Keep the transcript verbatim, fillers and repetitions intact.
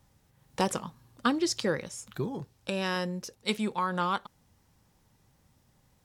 That's all. I'm just curious. Cool. And if you are not,